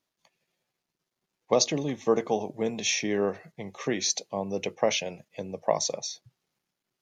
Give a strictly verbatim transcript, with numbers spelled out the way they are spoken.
Westerly vertical wind shear increased on the depression in the process.